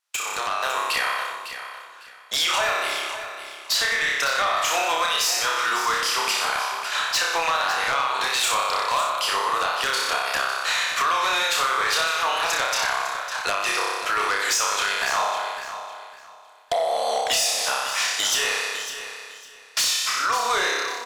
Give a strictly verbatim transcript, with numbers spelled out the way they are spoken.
좀 더 만나볼게요. 이화영님, 책을 읽다가 좋은 부분이 있으면 블로그에 기록해놔요. 책뿐만 아니라 뭐든지 좋았던 건 기록으로 남겨둔답니다. 블로그는 저의 외장형 하드 같아요. 람디도 블로그에 글 써본 적 있나요? 어... 있습니다. 이게 블로그에